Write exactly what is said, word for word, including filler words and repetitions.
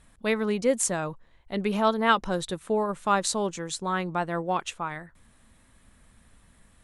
Waverley did so, and beheld an outpost of four or five soldiers lying by their watchfire.